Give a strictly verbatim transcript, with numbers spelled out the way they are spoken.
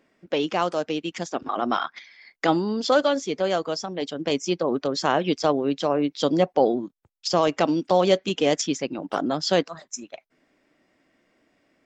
俾交代俾啲 customer 啦嘛。咁所以嗰陣時都有個心理準備，知道到十一月就會再進一步再咁多一啲嘅一次性用品咯，所以都係知嘅。